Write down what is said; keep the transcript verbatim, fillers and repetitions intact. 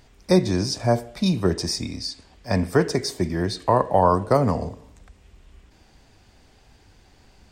Edges have p-vertices, and vertex figures are orthogonal.